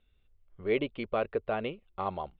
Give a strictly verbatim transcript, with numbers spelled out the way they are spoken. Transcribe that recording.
வேடிக்கை பார்க்கத்தானே ஆமாம்.